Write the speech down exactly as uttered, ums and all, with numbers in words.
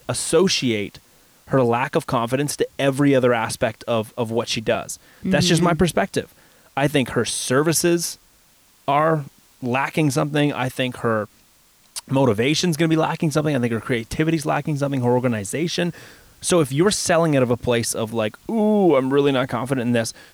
associate her lack of confidence to every other aspect of, of what she does. That's mm-hmm. just my perspective. I think her services are lacking something. I think her motivation's going to be lacking something. I think her creativity's lacking something, her organization. So if you're selling out of a place of like, ooh, I'm really not confident in this,